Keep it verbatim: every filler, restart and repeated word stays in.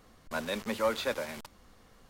Man nennt mich Old Shatterhand.